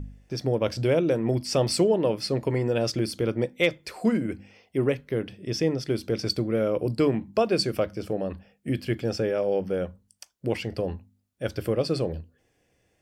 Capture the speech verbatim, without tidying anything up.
till småbacksduellen mot Samsonov som kom in i det här slutspelet med ett sju i record i sin slutspelshistoria och dumpades ju faktiskt, får man uttryckligen säga, av Washington efter förra säsongen.